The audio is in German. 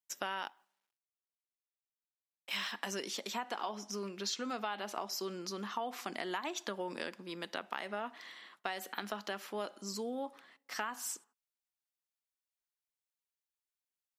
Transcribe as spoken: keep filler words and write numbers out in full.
es war, ja, also ich, ich hatte auch so, das Schlimme war, dass auch so ein, so ein Hauch von Erleichterung irgendwie mit dabei war, weil es einfach davor so krass